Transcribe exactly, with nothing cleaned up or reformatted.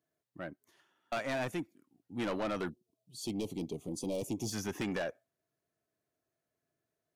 Right. Uh, and I think, you know, one other significant difference, and I think this is the thing that